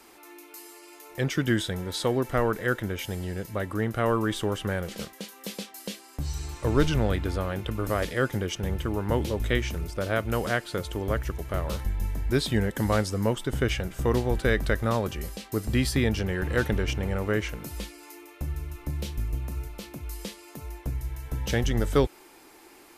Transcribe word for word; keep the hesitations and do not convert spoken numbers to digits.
Introducing the solar-powered air conditioning unit by GreenPower Resource Management. Originally designed to provide air conditioning to remote locations that have no access to electrical power, this unit combines the most efficient photovoltaic technology with D C-engineered air conditioning innovation. Changing the filter